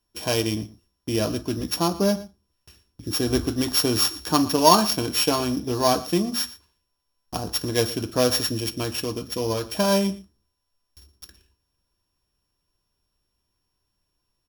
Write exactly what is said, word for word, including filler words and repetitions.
indicating the uh, liquid mix hardware. You can see liquid mix has come to life and it's showing the right things. Uh, it's going to go through the process and just make sure that it's all okay.